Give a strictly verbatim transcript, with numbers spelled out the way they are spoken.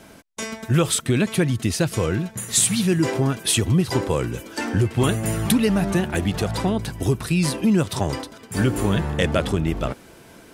Lorsque l'actualité s'affole, suivez Le Point sur Métropole. Le Point, tous les matins à huit heures trente, reprise une heure trente. Le Point est patronné par...